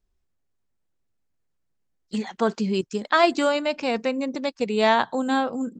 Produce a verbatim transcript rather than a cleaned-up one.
Y la Apple T V tiene. Ay, yo hoy me quedé pendiente, me quería una, un-